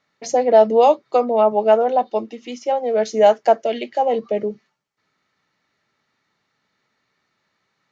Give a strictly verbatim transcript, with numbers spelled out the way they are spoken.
Se graduó como abogado en la Pontificia Universidad Católica del Perú.